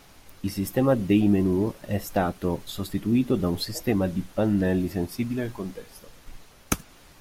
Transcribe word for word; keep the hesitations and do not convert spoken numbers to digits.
Il sistema dei menu è stato sostituito da un sistema di pannelli sensibili al contesto.